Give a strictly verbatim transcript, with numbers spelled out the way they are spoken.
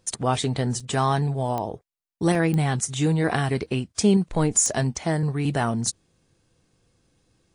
Washington's John Wall. Larry Nance Junior added eighteen points and ten rebounds.